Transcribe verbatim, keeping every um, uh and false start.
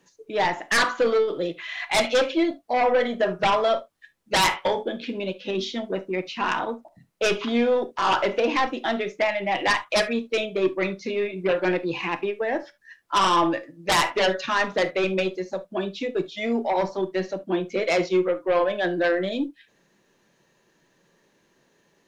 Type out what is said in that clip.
yes, absolutely. And if you already develop that open communication with your child, if you, uh, if they have the understanding that not everything they bring to you, you're going to be happy with, um, that there are times that they may disappoint you, but you also disappointed as you were growing and learning.